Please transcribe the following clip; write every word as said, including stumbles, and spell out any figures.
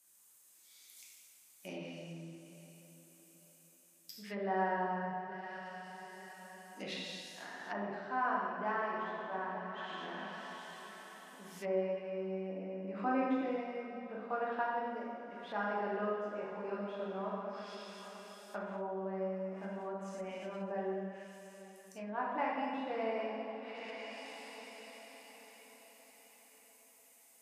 ולהליכה, עמידה, ישיבה, נשימה, ויכול להיות שבכל אחד מהם אפשר לגלות איכויות שונות עבור עצמנו, אבל רק להגיד ש...